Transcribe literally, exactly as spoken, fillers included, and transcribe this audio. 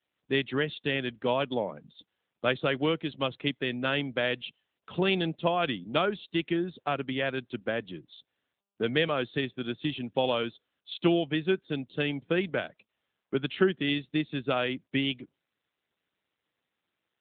their dress standard guidelines. They say workers must keep their name badge clean and tidy. No stickers are to be added to badges. The memo says the decision follows store visits and team feedback. But the truth is, this is a big